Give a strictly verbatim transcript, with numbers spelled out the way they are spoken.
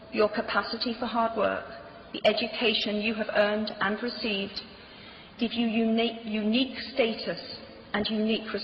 your capacity for hard work, the education you have earned and received, give you unique, unique status and unique responsibility.